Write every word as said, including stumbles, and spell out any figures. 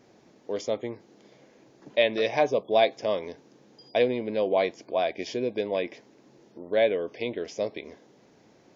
or something. And it has a black tongue. I don't even know why it's black. It should have been like red or pink or something.